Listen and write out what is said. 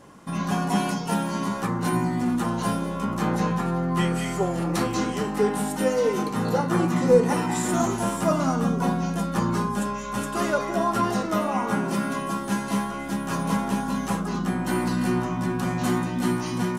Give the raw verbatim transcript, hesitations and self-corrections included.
If only you could stay, that we could have some fun. Stay up all night long.